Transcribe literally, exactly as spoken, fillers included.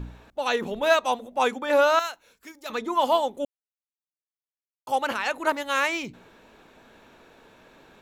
ปล่อยผมเถอะปล่อยปล่อยกูไปเถอะคืออย่ามายุ่งกับห้องของกูของมันหายแล้วกูทำยังไง